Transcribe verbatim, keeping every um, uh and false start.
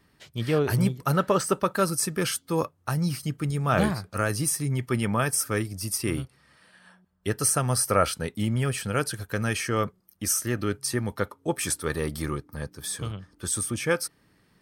Не делают, они, не... Она просто показывает себе, что они их не понимают. Да. Родители не понимают своих детей. Mm. Это самое страшное. И мне очень нравится, как она еще исследует тему, как общество реагирует на это все. Mm. То есть случается